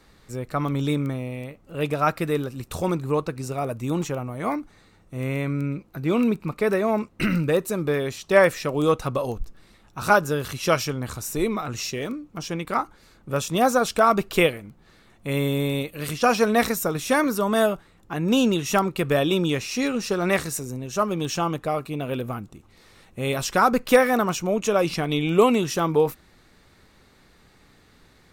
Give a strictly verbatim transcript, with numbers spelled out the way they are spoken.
זה כמה מילים, רגע רק כדי לתחום את גבולות הגזרה לדיון שלנו היום. הדיון מתמקד היום בעצם בשתי האפשרויות הבאות. אחת זה רכישה של נכסים על שם, מה שנקרא, והשנייה זה השקעה בקרן. רכישה של נכס על שם זה אומר, אני נרשם כבעלים ישיר של הנכס הזה, נרשם במרשם המקרקעין הרלוונטי. השקעה בקרן, המשמעות שלה היא שאני לא נרשם באופן